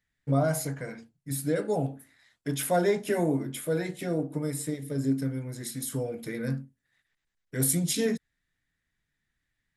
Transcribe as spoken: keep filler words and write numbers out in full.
Massa, cara. Isso daí é bom. Eu te falei que eu, eu te falei que eu comecei a fazer também um exercício ontem, né? Eu senti,